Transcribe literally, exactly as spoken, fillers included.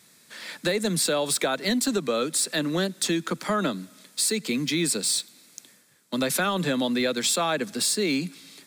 They themselves got into the boats and went to Capernaum, seeking Jesus. When they found him on the other side of the sea,